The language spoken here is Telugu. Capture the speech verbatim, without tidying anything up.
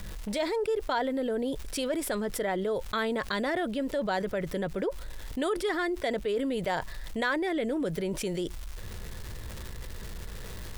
జహంగీర్ పాలనలోని చివరి సంవత్సరాల్లో ఆయన అనారోగ్యంతో బాధపడుతున్నప్పుడు నూర్జహాన్ తన పేరు మీద నాణేలను ముద్రించింది.